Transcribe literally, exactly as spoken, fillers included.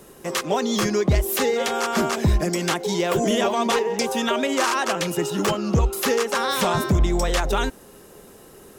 Get money you no get say. I mean I care who. Me have a bad bitch in a me yard and say she want drop says. Fast to the wire trans.